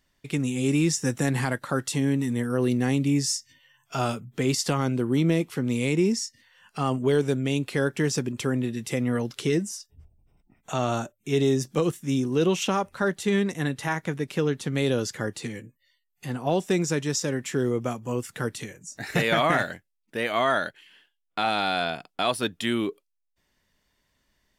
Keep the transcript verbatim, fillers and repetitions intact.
in the eighties that then had a cartoon in the early nineties uh, based on the remake from the eighties, um, where the main characters have been turned into ten-year-old kids. Uh, it is both the Little Shop cartoon and Attack of the Killer Tomatoes cartoon. And all things I just said are true about both cartoons. They are. They are. Uh, I also do